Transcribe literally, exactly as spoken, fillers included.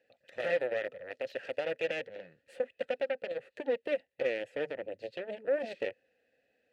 介護があるから私働けないとか、そういった方々も含めて、えー、それぞれの事情に応じて